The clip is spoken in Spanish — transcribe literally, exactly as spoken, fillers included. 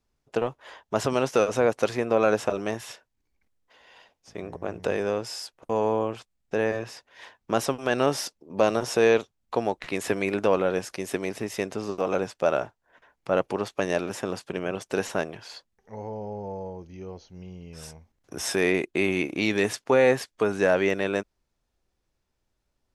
cuatro, más o menos te vas a gastar cien dólares al mes. Cincuenta y Mm, dos por tres, más o menos van a ser como quince mil dólares, quince mil seiscientos dólares para, para puros pañales en los primeros tres años. oh, Dios S- mío. Sí, y, y después pues ya viene el